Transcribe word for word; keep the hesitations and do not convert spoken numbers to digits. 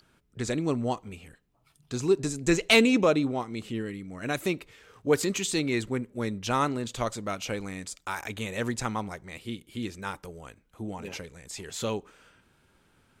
does anyone want me here? Does, does does anybody want me here anymore? And I think what's interesting is when, when John Lynch talks about Trey Lance, I, again, every time I'm like, man, he he is not the one who wanted yeah. Trey Lance here. So